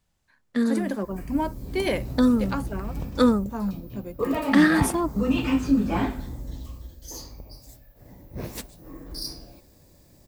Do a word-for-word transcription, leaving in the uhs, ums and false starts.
初めてかうん。らかな、泊まって、で、うん。朝、うん。パンを食べてみああ、たいな。そう。문이닫힙니다